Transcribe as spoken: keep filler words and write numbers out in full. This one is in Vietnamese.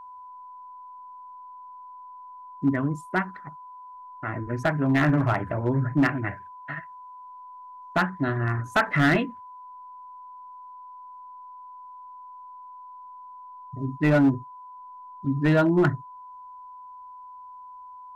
Giống sắt, phải với sắt luôn á, không phải dấu nặng này. Sắt là sắc thái. Dương, dương mà